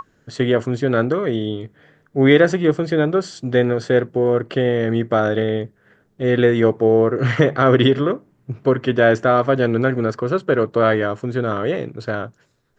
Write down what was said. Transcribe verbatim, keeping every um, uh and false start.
seguía funcionando y hubiera seguido funcionando s- de no ser porque mi padre eh, le dio por abrirlo, porque ya estaba fallando en algunas cosas, pero todavía funcionaba bien. O sea,